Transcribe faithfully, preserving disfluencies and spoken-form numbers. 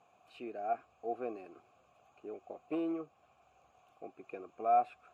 tirar o veneno. Aqui um copinho com um pequeno plástico.